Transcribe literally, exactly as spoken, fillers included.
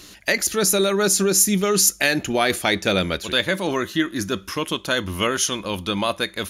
Express L R S receivers and Wi-Fi telemetry. What I have over here is the prototype version of the Matek F